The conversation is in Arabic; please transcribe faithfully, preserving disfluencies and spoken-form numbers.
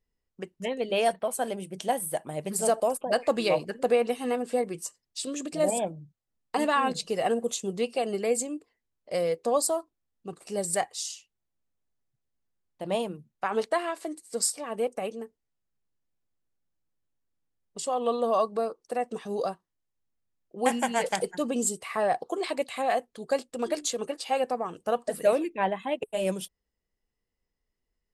بت... تمام، اللي هي الطاسه اللي مش بتلزق، ما هي بيتزا بالظبط، الطاسه ده الطبيعي، ده اللطيف. الطبيعي اللي احنا نعمل فيها البيتزا عشان مش بتلزق. تمام. انا بقى عملتش م-م. كده، انا ما كنتش مدركه ان لازم آه طاسه ما بتلزقش. تمام. فعملتها، عارفه انت الطاسات العاديه بتاعتنا، ما شاء الله الله اكبر، طلعت محروقه، والتوبنجز اتحرق، كل حاجه اتحرقت، وكلت ما كلتش ما كلتش حاجه طبعا، طلبت في بس اقول الاخر. لك على حاجه، هي مش